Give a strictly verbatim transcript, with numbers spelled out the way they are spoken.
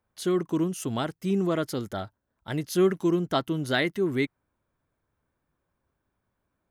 चड करून सुमार तीन वरां चलता, आनी चड करून तातूंत जायत्यो वेग